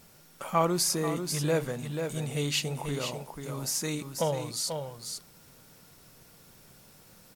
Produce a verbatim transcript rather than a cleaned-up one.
How to say eleven in Haitian Creole? You will say onze.